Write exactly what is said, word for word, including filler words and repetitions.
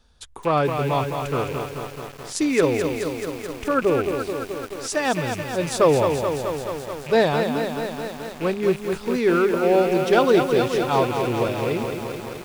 cried the Mock Turtle. Seals, turtles, salmon, and so on. Then, when you've cleared all the jellyfish out of the way,